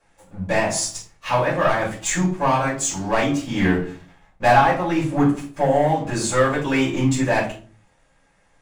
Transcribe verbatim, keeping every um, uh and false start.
best. However, I have two products right here that I believe would fall deservedly into that